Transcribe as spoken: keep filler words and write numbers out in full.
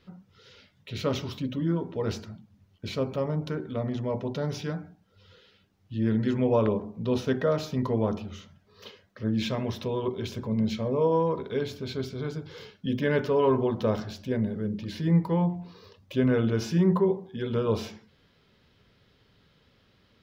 que se ha sustituido por esta. Exactamente la misma potencia y el mismo valor, doce K, cinco vatios. Revisamos todo este condensador, este, este, este, este, y tiene todos los voltajes. Tiene veinticinco, tiene el de cinco y el de doce.